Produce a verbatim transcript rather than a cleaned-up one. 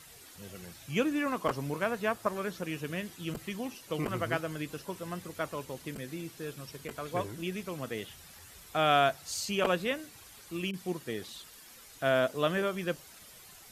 A més a més. Jo li diré una cosa, amb Morgades ja parlaré seriosament i amb Fígols, que alguna uh-huh. vegada m'ha dit, escolta, m'han trucat el que me dices, no sé què, tal qual, sí. li he dit el mateix. Uh, si a la gent li importés uh, la meva vida